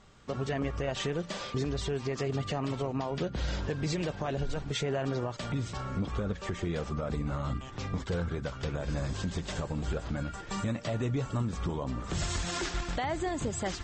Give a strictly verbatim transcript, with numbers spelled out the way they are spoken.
Bu cəmiyyətdə yaşayırıq. Bizim də söz deyəcək məkanımız olmalıdır və bizim də paylaşacaq bir şeylərimiz var. Biz müxtəlif köşə yazıları ilə, müxtəlif redaktörlərlə, kimsə kitabını düzəltməni, yəni ədəbiyyatla biz dolanmırıq. Bəzənsə səs